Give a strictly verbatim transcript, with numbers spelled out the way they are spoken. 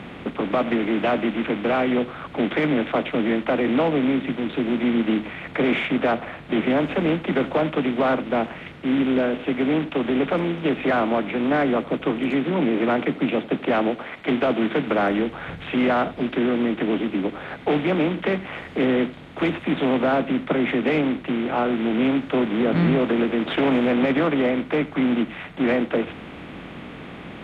È probabile che i dati di febbraio confermino e facciano diventare nove mesi consecutivi di crescita dei finanziamenti. Per quanto riguarda il segmento delle famiglie siamo a gennaio al quattordicesimo mese, ma anche qui ci aspettiamo che il dato di febbraio sia ulteriormente positivo. Ovviamente eh, questi sono dati precedenti al momento di avvio delle tensioni nel Medio Oriente, quindi diventa